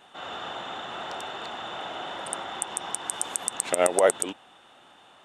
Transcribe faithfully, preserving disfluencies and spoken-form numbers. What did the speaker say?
Try and wipe the